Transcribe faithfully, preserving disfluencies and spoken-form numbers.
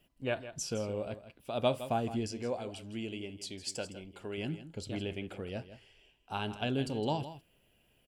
Yeah. So uh, about five years ago, I was really into studying Korean because we live in Korea, and I learned a lot